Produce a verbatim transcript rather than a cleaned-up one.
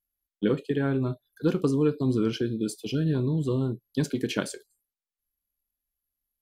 легкий реально, который позволит нам завершить это достижение, ну, за несколько часиков.